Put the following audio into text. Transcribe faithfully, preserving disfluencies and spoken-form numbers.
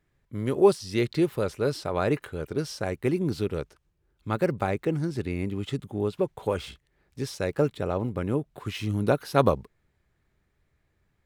مےٚ اوس زیٹھِ فصلس سوارِ خٲطرٕ سایکلنگ ضرورت مگر بایكن ہنز رینج وٗچھِتھ گوس بہٕ خوش ز سایکل چلاون بنیوو خوشی ہُند اکھ سبب۔